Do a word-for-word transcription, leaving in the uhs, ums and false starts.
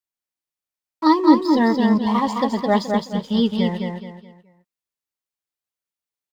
I'm observing passive-aggressive behavior.